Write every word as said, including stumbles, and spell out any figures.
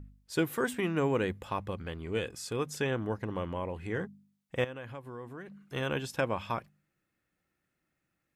So first we need to know what a pop-up menu is. So let's say I'm working on my model here, and I hover over it, and I just have a hot